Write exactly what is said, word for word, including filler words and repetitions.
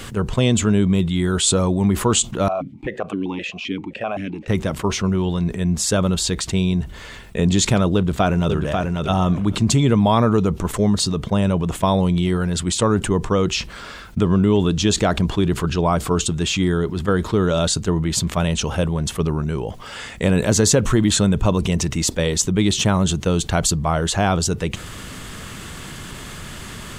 their plans renew mid-year. So when we first uh, picked up the relationship, we kind of had to take that first renewal in, in seven of sixteen and just kind of live to fight another day. Fight another um, we continue to monitor the performance of the plan over the following year. And as we started to approach the renewal that just got completed for July first of this year, it was very clear to us that there would be some financial headwinds for the renewal. And as I said previously in the public entity space, the biggest challenge that those types of buyers have is that they